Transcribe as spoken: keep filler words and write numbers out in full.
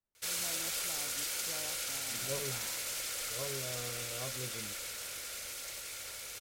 Olması lazım. Kusura bakma yani. Vallahi. Vallahi ablacığım.